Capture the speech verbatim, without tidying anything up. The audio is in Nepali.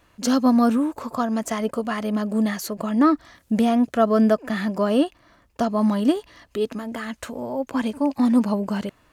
जब म रुखो कर्मचारीको बारेमा गुनासो गर्न ब्याङ्क प्रबन्धककहाँ गएँ तब मैले पेटमा गाँठो परेको अनुभव गरेँ।